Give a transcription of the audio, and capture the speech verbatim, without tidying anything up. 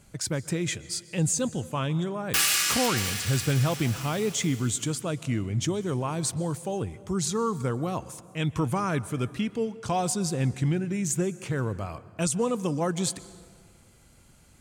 expectations, and simplifying your life. Corient has been helping high achievers just like you enjoy their lives more fully, preserve their wealth, and provide for the people, causes, and communities they care about. As one of the largest